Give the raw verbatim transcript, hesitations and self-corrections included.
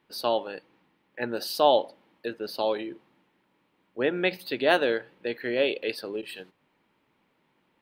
the solvent, and the salt is the solute. When mixed together, they create a solution.